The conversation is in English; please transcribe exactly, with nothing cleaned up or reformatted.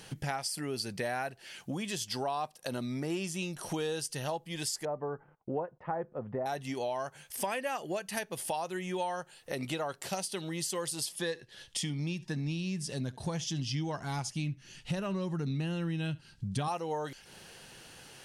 passed through as a dad, we just dropped an amazing quiz to help you discover what type of dad you are, find out what type of father you are, and get our custom resources fit to meet the needs and the questions you are asking. Head on over to men arena dot org.